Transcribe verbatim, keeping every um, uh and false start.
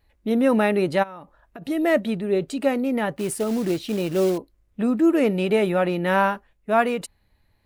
မြေမြုပ်မိုင်းတွေကြောင့်အပြစ်မဲ့ပြည်သူတွေထိခိုက်နစ်နာသေဆုံးမှုတွေရှိနေလို့လူထုတွေနေတဲ့ရွာတွေနာရွာတွေ